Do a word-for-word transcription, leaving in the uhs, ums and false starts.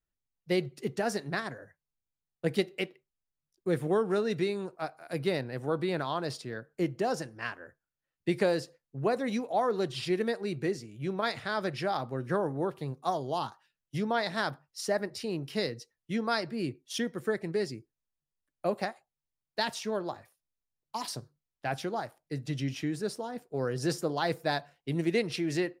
they, it doesn't matter. Like it, it, if we're really being, uh, again, if we're being honest here, it doesn't matter, because whether you are legitimately busy, you might have a job where you're working a lot. You might have seventeen kids. You might be super freaking busy. Okay. That's your life. Awesome. That's your life. Did you choose this life, or is this the life that even if you didn't choose it,